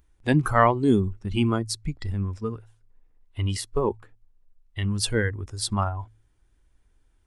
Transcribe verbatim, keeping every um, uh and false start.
Then Karl knew that he might speak to him of Lilith, and he spoke, and was heard with a smile.